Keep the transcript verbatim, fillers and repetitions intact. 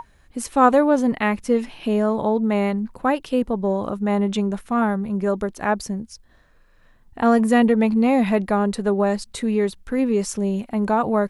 His father was an active, hale old man, quite capable of managing the farm in Gilbert's absence. Alexander McNair had gone to the West two years previously and got work